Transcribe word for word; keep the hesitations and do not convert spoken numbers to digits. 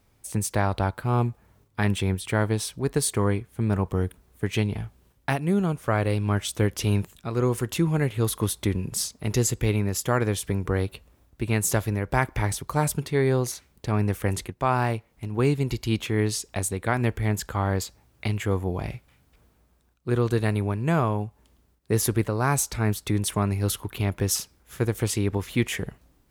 In style dot com, I'm James Jarvis with a story from Middleburg, Virginia. At noon on Friday, March thirteenth, a little over two hundred Hill School students, anticipating the start of their spring break, began stuffing their backpacks with class materials, telling their friends goodbye, and waving to teachers as they got in their parents' cars and drove away. Little did anyone know, this would be the last time students were on the Hill School campus for the foreseeable future.